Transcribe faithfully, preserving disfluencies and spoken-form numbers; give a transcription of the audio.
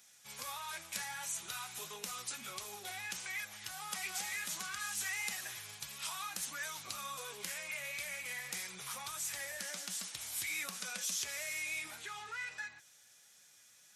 Broadcast live for the world to know. Ages rising, hearts will glow. Yeah, yeah, yeah, yeah. In the crosshairs, feel the shame. You're in the